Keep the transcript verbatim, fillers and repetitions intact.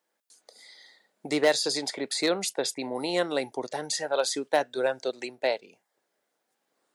Diverses inscripcions testimonien la importància de la ciutat durant tot l'imperi.